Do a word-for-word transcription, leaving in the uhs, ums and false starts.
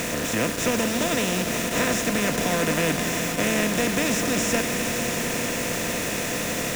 Yep. So the money has to be a part of it. And they basically set